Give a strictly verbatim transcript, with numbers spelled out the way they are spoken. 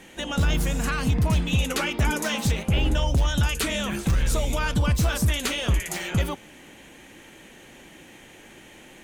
In my life and how he point me in the right direction. Ain't no one like him, so why do I trust in him? If it